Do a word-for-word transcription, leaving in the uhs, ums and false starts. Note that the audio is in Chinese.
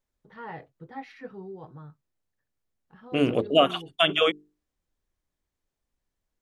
不太不太适合我嘛，然后嗯，我我知道，就是就会。算忧郁。